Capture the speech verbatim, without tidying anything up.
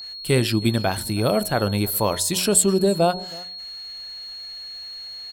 که ژوبین بختیار ترانه فارسیش را سروده و